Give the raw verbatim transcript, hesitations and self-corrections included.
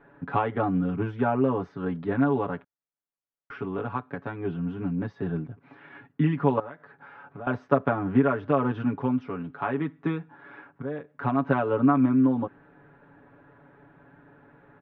kayganlığı, rüzgarlı havası ve genel olarak koşulları hakikaten gözümüzün önüne serildi. İlk olarak Verstappen virajda aracının kontrolünü kaybetti ve kanat ayarlarından memnun olmadı.